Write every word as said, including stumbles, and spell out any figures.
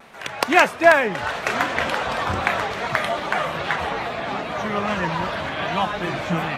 Yes, Dave! Nothing to me.